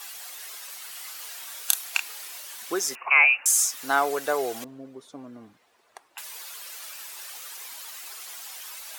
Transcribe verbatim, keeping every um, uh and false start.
Wezi na woda wo mumu busum no.